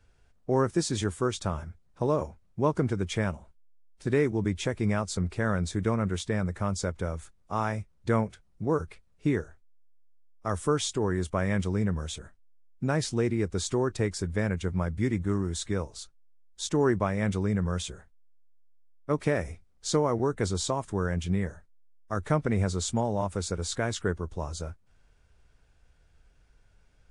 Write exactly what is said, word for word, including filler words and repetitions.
Or if this is your first time, hello, welcome to the channel. Today we'll be checking out some Karens who don't understand the concept of, I don't work here. Our first story is by Angelina Mercer. Nice lady at the store takes advantage of my beauty guru skills. Story by Angelina Mercer. Okay, so I work as a software engineer. Our company has a small office at a skyscraper plaza.